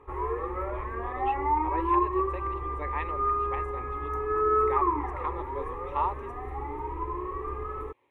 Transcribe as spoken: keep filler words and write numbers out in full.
Aber ich hatte tatsächlich, wie gesagt, eine und ich weiß gar nicht wie, es gab, es kam dann über so Partys.